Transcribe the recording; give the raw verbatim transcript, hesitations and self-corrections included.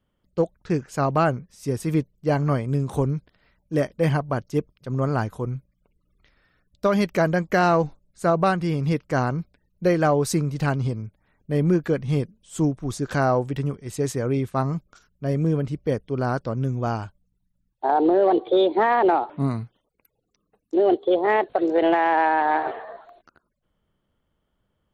ตกถึกชาวบ้านเสียชีวิตอย่างหน่อยหนึ่งคนและได้รับบาดเจ็บจำนวนหลายคนต่อเหตุการณ์ดังกล่าวชาวบ้านที่เห็นเหตุการณ์ได้เล่าสิ่งที่ท่านเห็นในมื้อเกิดเหตุสู่ผู้สื่อข่าววิทยุเอเชียเสรีฟังในมื้อวันที่แปดตุลาตอนหนึ่งว่าอ่ามื้อวันที่ห้าเนาะอืมมื้อวันที่ห้าตอนเวลา